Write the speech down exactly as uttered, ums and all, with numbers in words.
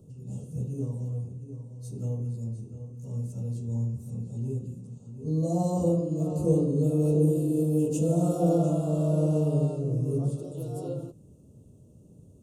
علی آقا صدا بزن آقای فرجوان علی اللهم كل وليك